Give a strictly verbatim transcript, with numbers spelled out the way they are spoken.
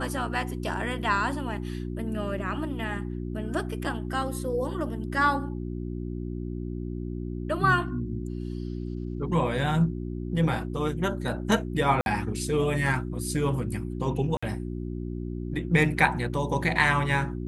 xong rồi ba tôi chở ra đó, xong rồi mình ngồi đó, mình mình vứt cái cần câu xuống rồi mình câu, đúng không? Đúng rồi á. Nhưng mà tôi rất là thích, do là hồi xưa nha, hồi xưa hồi nhỏ tôi cũng gọi là bên cạnh nhà tôi có cái ao nha,